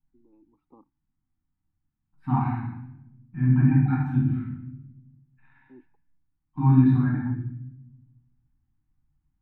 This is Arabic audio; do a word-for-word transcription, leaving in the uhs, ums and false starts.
المشترك. صح. انت كده واحد صفر. قشطة. قول لي سؤال.